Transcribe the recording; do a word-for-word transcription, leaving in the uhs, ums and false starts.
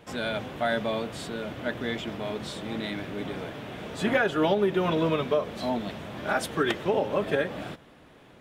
Uh, fireboats, uh, recreational boats, you name it, we do it. So you guys are only doing aluminum boats? Only. That's pretty cool, okay.